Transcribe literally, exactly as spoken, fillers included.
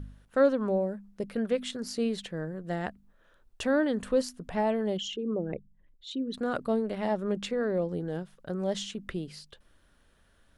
Furthermore, the conviction seized her that, turn and twist the pattern as she might, she was not going to have material enough unless she pieced.